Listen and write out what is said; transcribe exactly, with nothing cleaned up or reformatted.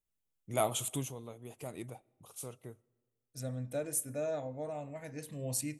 لا ما شفتوش والله، بيحكي عن ايه ده باختصار كده؟ ذا مينتالست ده عبارة عن واحد اسمه وسيط